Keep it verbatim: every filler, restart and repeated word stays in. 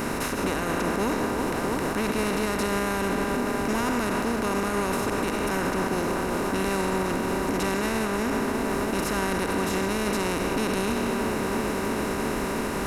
fuɗɗi ardugo. Brigadier General Muhammad Buba Marwa fuɗɗi ardugo lewru Janairu hitande ujineje ɗiɗi